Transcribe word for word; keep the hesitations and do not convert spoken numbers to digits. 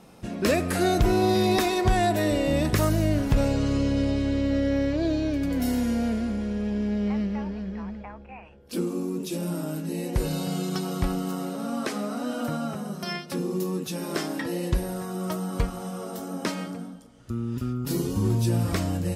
लिख दी मेरे हमदम। तू जाने ना, तू जाने ना, तू जाने